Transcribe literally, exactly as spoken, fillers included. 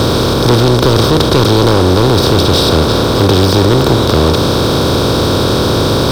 Roedd yn gorfod dorri'n aml wythnos nesaf, ond doedd hi ddim yn gwybod